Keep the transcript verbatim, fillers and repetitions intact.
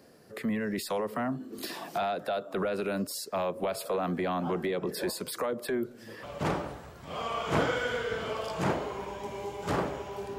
community solar farm uh, that the residents of Westville and beyond would be able to subscribe to.